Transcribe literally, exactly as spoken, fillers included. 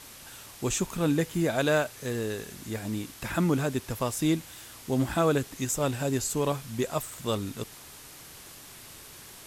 وشكرا لك على يعني تحمل هذه التفاصيل ومحاولة إيصال هذه الصورة بأفضل